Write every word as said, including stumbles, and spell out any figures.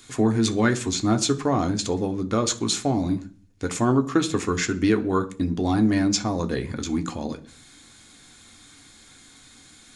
For his wife was not surprised, although the dusk was falling, that Farmer Christopher should be at work in Blind Man's Holiday, as we call it.